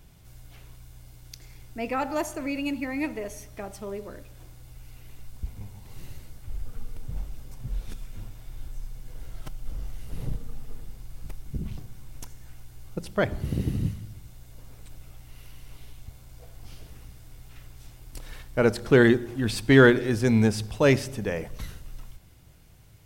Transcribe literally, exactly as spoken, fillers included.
May God bless the reading and hearing of this, God's holy word. Let's pray. God, it's clear your Spirit is in this place today.